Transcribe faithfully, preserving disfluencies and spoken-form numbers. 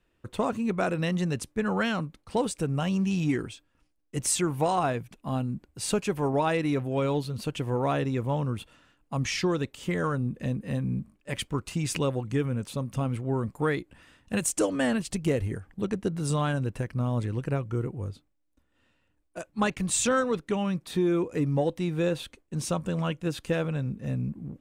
We're talking about an engine that's been around close to ninety years. It's survived on such a variety of oils and such a variety of owners. I'm sure the care and, and, and expertise level given it sometimes weren't great. And it still managed to get here. Look at the design and the technology. Look at how good it was. Uh, my concern with going to a multi-visc in something like this, Kevin, and, and